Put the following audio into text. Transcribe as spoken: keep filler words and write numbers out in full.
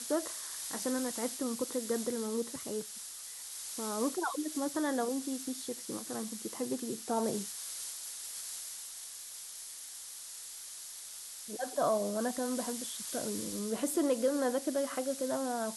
عشان انا تعبت من كتر الجد اللي موجود في حياتي. فممكن اقولك مثلا لو انتي في الشيبسي مثلا كنتي تحبي تبقي بطعم ايه؟ بجد اه، وانا كمان بحب الشطه قوي، يعني بحس ان الجبنه ده كده حاجه كده